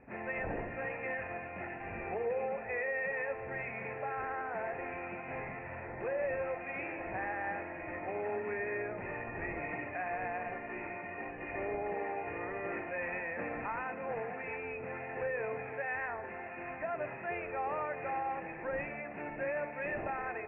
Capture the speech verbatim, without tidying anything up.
Sing our God's praises, everybody.